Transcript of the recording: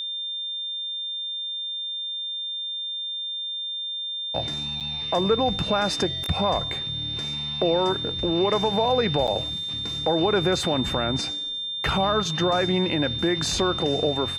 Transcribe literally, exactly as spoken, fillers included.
A little plastic puck. Or what of a volleyball? Or what of this one, friends? Cars driving in a big circle over